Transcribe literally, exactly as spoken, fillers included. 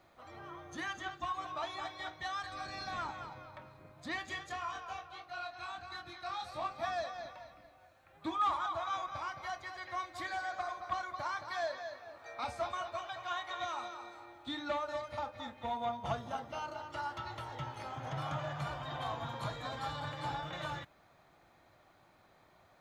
जे जे पवन भैया के प्यार करेला, जे जे चाहता कि कलाकार के विकास होके, दोनों हाथवा उठा के जे जे कम छिले बा ऊपर उठा के आ समर्थन में कहे के बा कि लड़े खातिर पवन भैया करला,